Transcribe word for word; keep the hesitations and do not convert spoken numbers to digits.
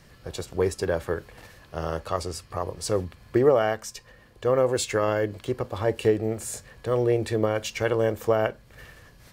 That's just wasted effort, uh, causes problems. So be relaxed, don't overstride, keep up a high cadence, don't lean too much, try to land flat.